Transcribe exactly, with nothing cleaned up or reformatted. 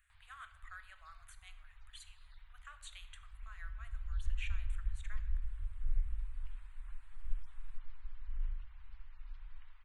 Beyond, the party along with Spangler had proceeded, without staying to inquire why the horse had shied from his track.